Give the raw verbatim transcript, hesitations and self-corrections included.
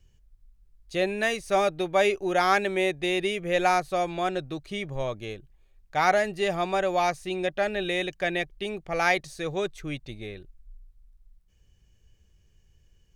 चेन्नइ सँ दुबइ उड़ानमे देरी भेलासँ मन दुखी भऽ गेल कारण जे हमर वाशिंगटन लेल कनेक्टिंग फ्लाइट सेहो छूटि गेल।